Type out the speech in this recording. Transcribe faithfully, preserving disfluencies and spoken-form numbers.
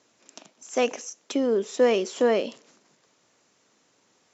six two 岁岁